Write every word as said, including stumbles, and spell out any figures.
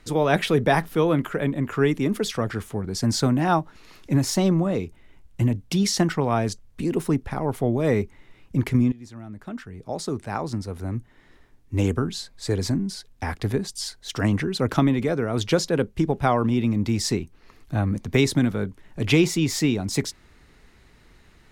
will actually backfill and, and, and create the infrastructure for this. And so now, in the same way, in a decentralized, beautifully powerful way in communities around the country, also thousands of them, neighbors, citizens, activists, strangers are coming together. I was just at a People Power meeting in D C, um, at the basement of a, a J C C on sixth